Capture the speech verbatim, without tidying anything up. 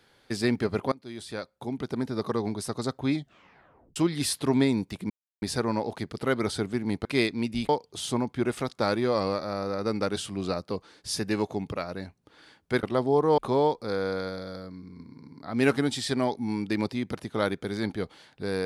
esempio, per quanto io sia completamente d'accordo con questa cosa qui, sugli strumenti che mi servono o che potrebbero servirmi, perché mi dico sono più refrattario a, a, ad andare sull'usato se devo comprare. Per lavoro, eh, a meno che non ci siano mh, dei motivi particolari, per esempio eh,